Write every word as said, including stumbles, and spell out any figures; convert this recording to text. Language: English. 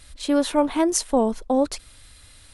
She was from henceforth altogether